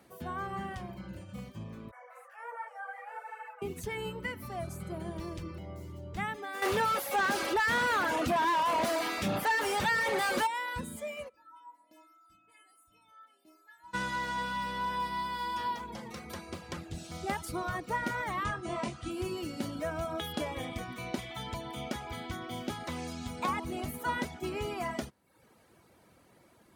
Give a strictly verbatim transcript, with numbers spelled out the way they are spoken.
Ingenting ved festen. Lad mig nu forklare dig, før vi render hver sin vej. Jeg tror der er magi i luften. Er det fordi at